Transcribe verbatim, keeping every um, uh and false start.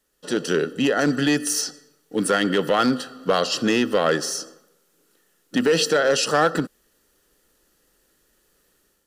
wie ein Blitz, und sein Gewand war schneeweiß. Die Wächter erschraken